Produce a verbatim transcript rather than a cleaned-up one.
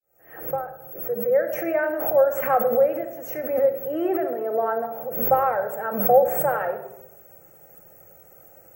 But the bare tree on the horse, how the weight is distributed evenly along the bars on both sides,